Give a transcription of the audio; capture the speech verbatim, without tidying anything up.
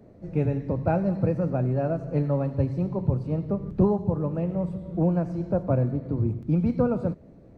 Que del total de empresas validadas, el noventa y cinco por ciento tuvo por lo menos una cita para el B dos B. Invito a los empresarios